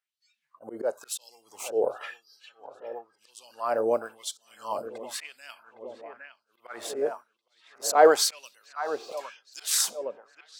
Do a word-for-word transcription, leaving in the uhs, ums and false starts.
And we've got this all over the floor. Those online are wondering what's going on. Can you see it now? Everybody see it? The Cyrus cylinder. This,